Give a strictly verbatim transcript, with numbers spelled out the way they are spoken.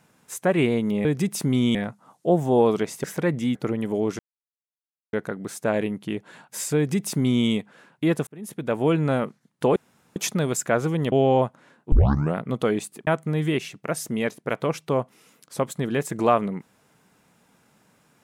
старение, детьми, о возрасте, с родителями, которые у него уже как бы старенькие, с детьми. И это, в принципе, довольно точное высказывание о... Ну, то есть, понятные вещи про смерть, про то, что, собственно, является главным